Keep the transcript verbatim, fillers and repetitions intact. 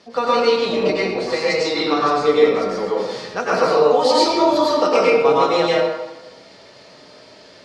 本格的に結構センシティブ感じてるんですけど、なんかその公式の放送とか結構まめにやって